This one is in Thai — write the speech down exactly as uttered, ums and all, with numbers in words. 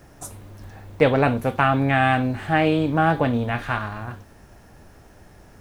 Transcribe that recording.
เดี๋ยววันหลังจะตามงานให้มากกว่านี้นะคะ